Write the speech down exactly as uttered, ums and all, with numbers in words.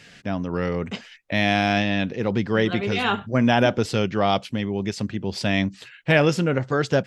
down the road, and it'll be great because when that episode drops, maybe we'll get some people saying, hey, I listened to the first ep-